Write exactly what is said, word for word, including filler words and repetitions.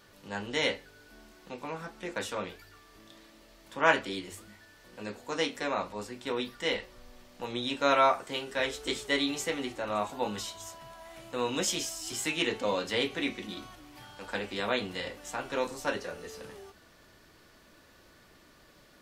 なんでもうこのはっぴゃくは正味取られていいですね。なんでここで一回まあ墓石を置いて、もう右から展開して左に攻めてきたのはほぼ無視です。でも無視しすぎると J プリプリの火力やばいんでさんクラ落とされちゃうんですよね。